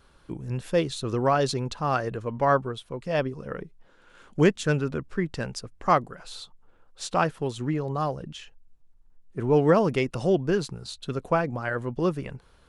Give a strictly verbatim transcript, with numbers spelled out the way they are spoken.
in face of the rising tide of a barbarous vocabulary, which, under the pretense of progress, stifles real knowledge. It will relegate the whole business to the quagmire of oblivion.